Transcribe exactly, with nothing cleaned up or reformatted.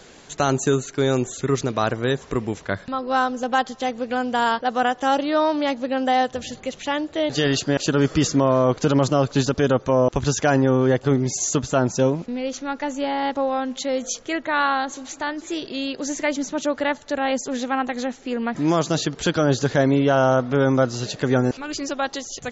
sztancję, uzyskując różne barwy w próbówkach. Mogłam zobaczyć, jak wygląda laboratorium, jak wyglądają te wszystkie sprzęty. Widzieliśmy, jak się robi pismo, które można odkryć dopiero po popryskaniu jakąś substancją. Mieliśmy okazję połączyć kilka substancji i uzyskaliśmy smoczą krew, która jest używana także w filmach. Można się przekonać do chemii, ja byłem bardzo zaciekawiony. Mogliśmy zobaczyć